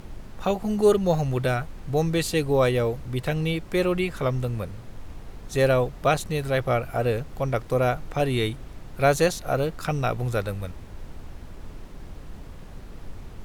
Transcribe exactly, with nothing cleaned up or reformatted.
फावखुंगुर महमूदआ बम्बे से गवायाव बिथांनि पेर'डी खालामदोंमोन, जेराव बासनि ड्राइभार आरो कन्डाक्टरा फारियै राजेश आरो खान्ना बुंजादोंमोन।